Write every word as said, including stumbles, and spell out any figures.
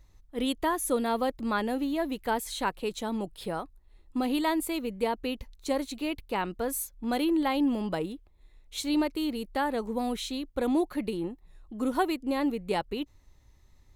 रीता सोनावत मानविय विकास शाखेच्या मुख्य, महिलांचे विद्यापीठ Churchgate campus marine line Mumbai, Shrimati Rita Raghuvanshi प्रमुख डीन, गृहविज्ञान विद्यापीठ